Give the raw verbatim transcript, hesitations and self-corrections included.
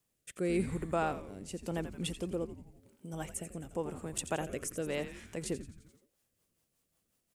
Jako její hudba, že to, ne, že to bylo no lehce jako na povrchu, mi připadá textově, takže